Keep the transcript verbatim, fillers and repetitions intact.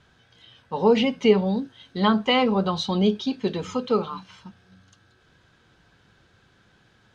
Roger Théron l'intègre dans son équipe de photographes.